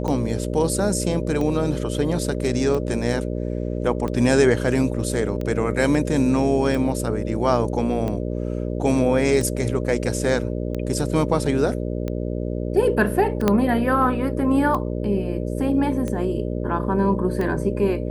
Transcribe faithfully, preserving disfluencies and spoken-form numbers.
Con mi esposa siempre uno de nuestros sueños ha querido tener la oportunidad de viajar en un crucero, pero realmente no hemos averiguado cómo, cómo es, qué es lo que hay que hacer. Quizás tú me puedas ayudar. Sí, perfecto. Mira, yo, yo he tenido eh, seis meses ahí trabajando en un crucero, así que